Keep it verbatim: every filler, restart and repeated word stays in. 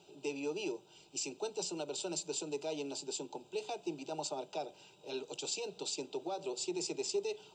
de Biobío. Y si encuentras a una persona en situación de calle, en una situación compleja, te invitamos a marcar el ochocientos, ciento cuatro, setecientos setenta y siete